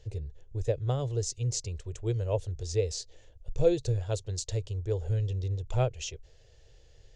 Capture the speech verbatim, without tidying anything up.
Lincoln, with that marvellous instinct which women often possess, opposed her husband's taking Bill Herndon into partnership.